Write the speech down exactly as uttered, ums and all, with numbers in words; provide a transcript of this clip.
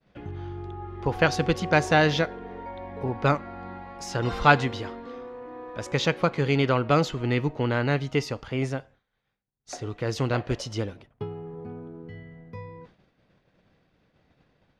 Pour faire ce petit passage au bain, ça nous fera du bien. Parce qu'à chaque fois que Rin est dans le bain, souvenez-vous qu'on a un invité surprise. C'est l'occasion d'un petit dialogue.